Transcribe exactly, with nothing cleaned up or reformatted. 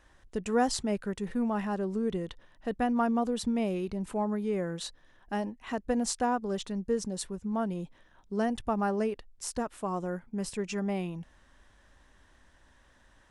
The dressmaker to whom I had alluded had been my mother's maid in former years, and had been established in business with money lent by my late stepfather, Mister Germain.